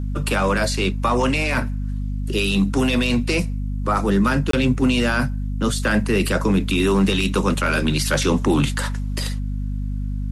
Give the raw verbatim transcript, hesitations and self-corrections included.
que ahora se pavonea eh, impunemente bajo el manto de la impunidad, no obstante de que ha cometido un delito contra la administración pública.